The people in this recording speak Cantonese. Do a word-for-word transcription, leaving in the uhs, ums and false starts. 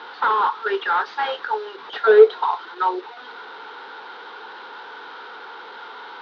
放學去咗西貢翠塘路公